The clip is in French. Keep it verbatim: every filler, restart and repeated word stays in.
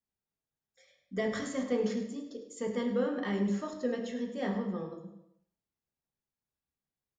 D'après certaines critiques, cet album a une forte maturité à revendre.